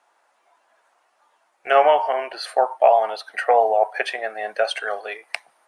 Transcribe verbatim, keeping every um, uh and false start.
Nomo honed his forkball and his control while pitching in the Industrial League.